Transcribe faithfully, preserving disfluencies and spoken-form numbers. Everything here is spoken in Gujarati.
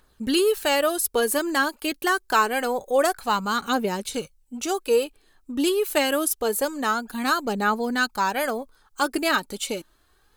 બ્લિફેરોસ્પઝમના કેટલાક કારણો ઓળખવામાં આવ્યા છે, જોકે બ્લિફેરોસ્પઝમના ઘણા બનાવોના કારણો અજ્ઞાત છે.